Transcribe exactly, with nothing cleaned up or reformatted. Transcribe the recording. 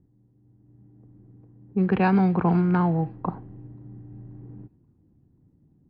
И грянул гром на окко.